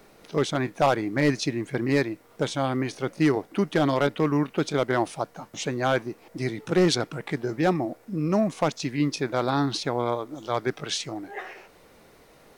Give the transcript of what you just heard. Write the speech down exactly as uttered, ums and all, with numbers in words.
i sanitari, i medici, gli infermieri, il personale amministrativo, tutti hanno retto l'urto e ce l'abbiamo fatta. Un segnale di, di ripresa, perché dobbiamo non farci vincere dall'ansia o dalla depressione.